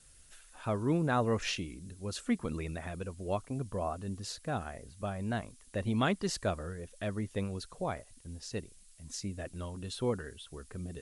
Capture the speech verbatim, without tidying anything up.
Harun al-Rashid was frequently in the habit of walking abroad in disguise by night, that he might discover if everything was quiet in the city and see that no disorders were committed.